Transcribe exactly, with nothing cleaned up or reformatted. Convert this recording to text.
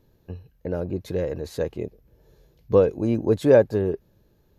and I'll get to that in a second. But we, what you have to